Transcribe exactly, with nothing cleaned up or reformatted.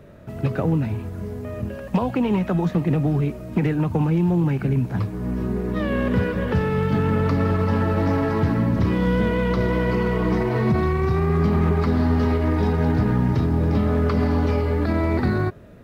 Nagkaunay. Mao kini nahitabo sa kinabuhi, nga dahil na ko mahimong may kalimtan.